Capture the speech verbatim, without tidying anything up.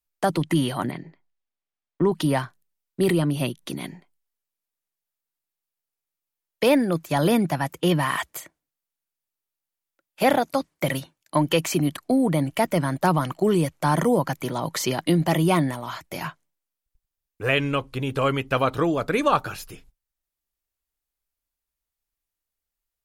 Tatu Tiihonen. Lukija Mirjami Heikkinen. Pennut ja lentävät eväät. Herra Totteri on keksinyt uuden kätevän tavan kuljettaa ruokatilauksia ympäri Jännälahtea. Lennokkini toimittavat ruuat rivakasti.